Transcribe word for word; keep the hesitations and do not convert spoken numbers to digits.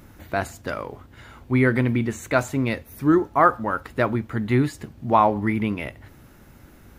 Manifesto. We are going to be discussing it through artwork that we produced while reading it.